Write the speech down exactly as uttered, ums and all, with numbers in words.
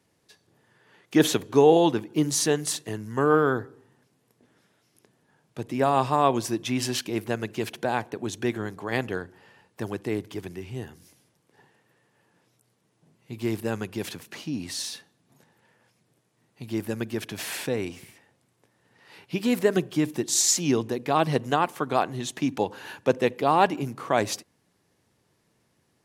Gifts of gold, of incense, and myrrh. But the aha was that Jesus gave them a gift back that was bigger and grander than what they had given to him. He gave them a gift of peace. He gave them a gift of faith. He gave them a gift that sealed that God had not forgotten his people, but that God in Christ